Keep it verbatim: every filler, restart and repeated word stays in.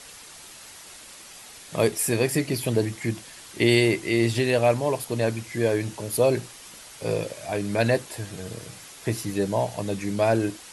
Ouais, c'est vrai que c'est une question d'habitude. Et, et généralement, lorsqu'on est habitué à une console, euh, à une manette euh, précisément, on a du mal